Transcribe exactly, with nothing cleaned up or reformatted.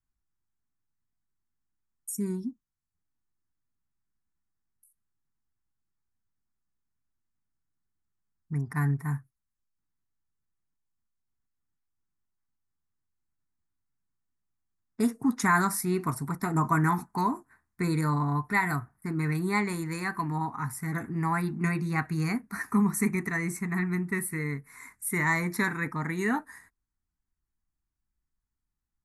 Sí, me encanta. He escuchado, sí, por supuesto, no conozco, pero claro, se me venía la idea como hacer, no, ir- no iría a pie, como sé que tradicionalmente se, se ha hecho el recorrido.